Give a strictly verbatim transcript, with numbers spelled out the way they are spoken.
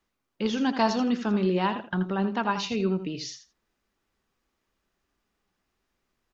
És una casa unifamiliar amb planta baixa i un pis.